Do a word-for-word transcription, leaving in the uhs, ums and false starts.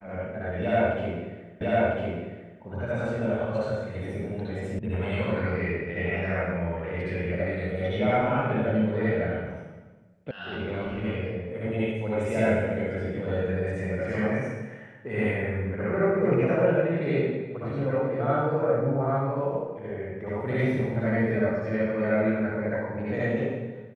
realidad que, realidad que cuando estás haciendo las cosas en ese punto, en ese demonio, creo que te entra como el hecho de que quería más, pero también podía ganar. Digamos que es muy exponencial ese tipo de inversiones. Eh, pero creo, creo que está bueno también que, por ejemplo, el banco, algún banco eh, te ofrece justamente la posibilidad de poder abrir una cuenta con Bitcoin